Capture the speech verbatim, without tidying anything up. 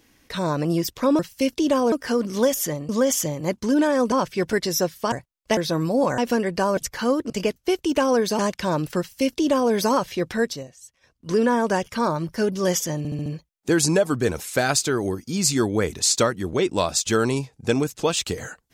com and use promo fifty dollars code LISTEN. Listen at Blue Nile off your purchase of five dollars or more. five hundred dollars code to get fifty dollars off dot com for fifty dollars off your purchase. Blue Nile dot com, code LISTEN. There's never been a faster or easier way to start your weight loss journey than with PlushCare.